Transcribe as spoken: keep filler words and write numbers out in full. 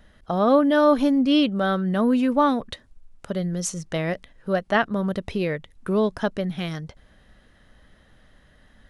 "Oh, no, hindeed, mum, no you won't," put in Missus Barrett, who at that moment appeared, gruel cup in hand.